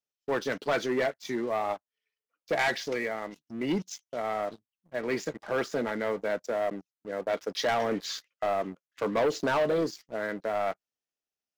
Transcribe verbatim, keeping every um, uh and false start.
fortunate pleasure yet to uh, to actually um, meet, uh, at least in person. I know that um, you know that's a challenge um, for most nowadays, and uh,